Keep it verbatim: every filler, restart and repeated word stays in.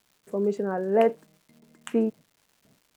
information and let's see